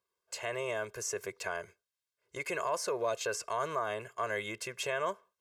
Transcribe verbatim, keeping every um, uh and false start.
ten a.m. Pacific Time. You can also watch us online on our YouTube channel,